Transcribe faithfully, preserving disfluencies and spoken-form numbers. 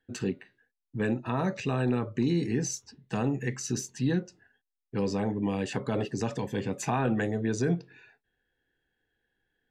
Trick. Wenn a kleiner b ist, dann existiert, ja sagen wir mal, ich habe gar nicht gesagt, auf welcher Zahlenmenge wir sind,